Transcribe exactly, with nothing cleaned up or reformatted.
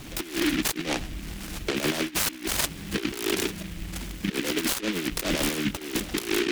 el análisis de, de la elección y claramente